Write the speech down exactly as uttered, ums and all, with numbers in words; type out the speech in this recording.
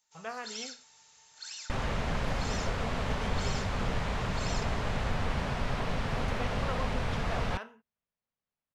เอาหน้านี้จะไปรู้แล้วว่าคุณคิดแบบนั้น